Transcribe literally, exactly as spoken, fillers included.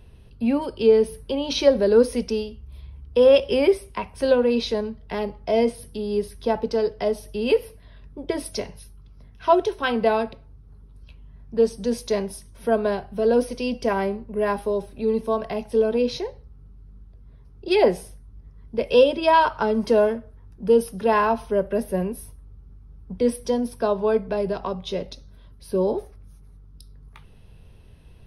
U is initial velocity, A is acceleration, and S is, capital S is distance. How to find out this distance from a velocity time graph of uniform acceleration? Yes, the area under this graph represents distance covered by the object. So,